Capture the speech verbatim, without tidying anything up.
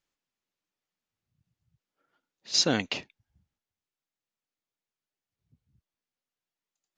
cinq.